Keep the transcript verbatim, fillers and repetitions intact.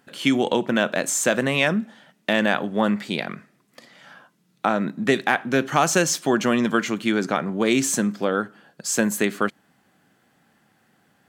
queue will open up at seven a.m. and at one p.m. Um, the process for joining the virtual queue has gotten way simpler since they first